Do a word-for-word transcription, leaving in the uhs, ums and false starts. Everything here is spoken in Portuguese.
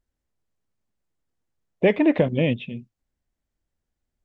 Tecnicamente,